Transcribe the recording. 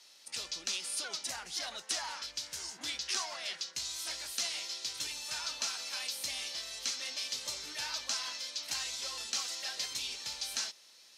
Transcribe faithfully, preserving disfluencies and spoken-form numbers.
ここにそうたる山だ We going 咲かせ Twin Flower 海星夢見る僕らは太陽の下でビール